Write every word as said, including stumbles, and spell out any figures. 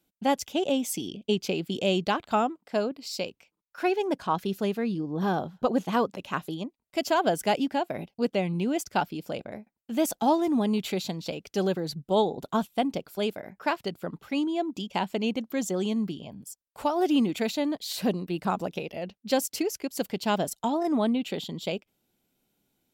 That's K A C H A V A dot com, code SHAKE. Craving the coffee flavor you love, but without the caffeine? Ka'Chava's got you covered with their newest coffee flavor. This all-in-one nutrition shake delivers bold, authentic flavor crafted from premium decaffeinated Brazilian beans. Quality nutrition shouldn't be complicated. Just two scoops of Ka'Chava's all-in-one nutrition shake